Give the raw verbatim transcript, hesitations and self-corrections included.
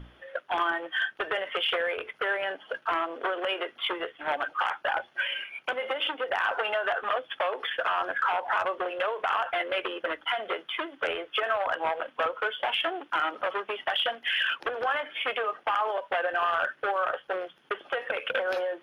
on the beneficiary experience um, related to this enrollment process. In addition to that, we know that most folks on this call probably know about and maybe even attended Tuesday's General Enrollment Broker session, um, overview session. We wanted to do a follow-up webinar for some specific areas